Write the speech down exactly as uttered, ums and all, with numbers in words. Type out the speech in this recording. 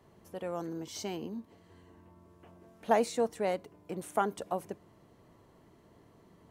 that are on the machine. Place your thread in front of the